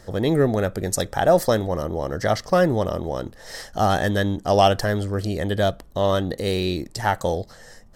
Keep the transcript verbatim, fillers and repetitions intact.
Melvin Ingram went up against like Pat Elflein one-on-one or Josh Klein one-on-one. Uh, and then a lot of times where he ended up on a tackle